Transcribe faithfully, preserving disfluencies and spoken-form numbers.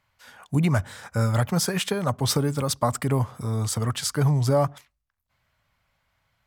Uvidíme. Vraťme se ještě naposledy teda zpátky do Severočeského muzea.